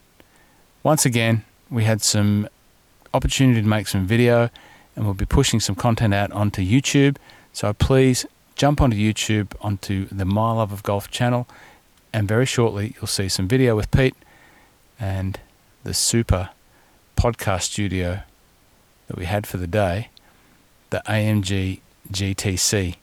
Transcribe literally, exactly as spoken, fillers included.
Once again, we had some opportunity to make some video, and we'll be pushing some content out onto YouTube. So please jump onto YouTube, onto the My Love of Golf channel, and very shortly you'll see some video with Pete and the super podcast studio that we had for the day, the A M G G T C